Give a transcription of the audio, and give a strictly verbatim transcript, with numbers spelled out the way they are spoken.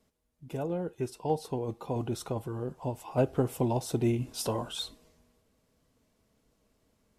Geller is also a co-discoverer of hypervelocity stars.